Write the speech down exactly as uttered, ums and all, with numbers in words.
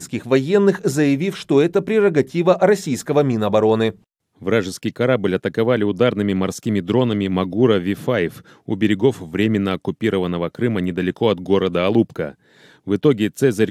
военных, заявив, что это прерогатива российского Минобороны. Вражеский корабль атаковали ударными морскими дронами Магура Ви пять у берегов временно оккупированного Крыма недалеко от города Алупка. В итоге «Цезарь»